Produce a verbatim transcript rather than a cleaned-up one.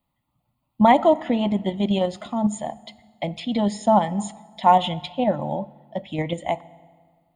Michael created the video's concept, and Tito's sons, Taj and Terrell, appeared as extras.